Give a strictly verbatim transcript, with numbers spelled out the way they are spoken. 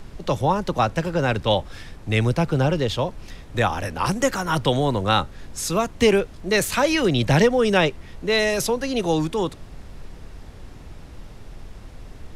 っとほわんとこうあったかくなると眠たくなるでしょ。であれなんでかなと思うのが、座ってるで左右に誰もいないで、その時にこううとうと